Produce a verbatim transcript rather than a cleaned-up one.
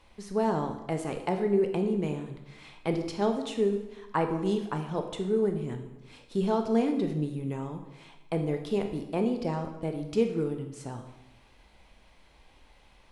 as well as I ever knew any man, and to tell the truth, I believe I helped to ruin him. He held land of me, you know, and there can't be any doubt that he did ruin himself.